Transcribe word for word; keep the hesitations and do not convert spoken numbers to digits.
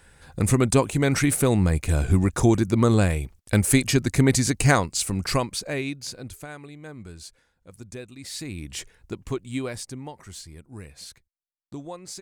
and from a documentary filmmaker who recorded the melee and featured the committee's accounts from Trump's aides and family members of the deadly siege that put U S democracy at risk. The one